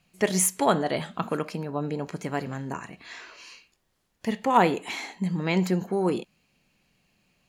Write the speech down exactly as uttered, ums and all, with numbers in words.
per rispondere a quello che il mio bambino poteva rimandare. Per poi, nel momento in cui